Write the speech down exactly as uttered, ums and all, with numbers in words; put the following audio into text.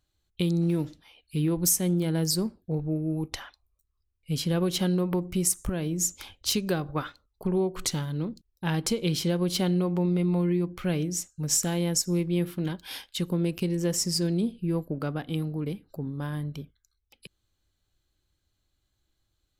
ennyo ey'obusannyalazo obuwuuta. Ekirabo kya Nobel Peace Prize kigabwa ku Lwokutaano ate ekirabo kya Nobel Memorial Prize mu ssaayansi w'ebyenfuna kikomekereza sizoni y'okugaba engule ku Mmande.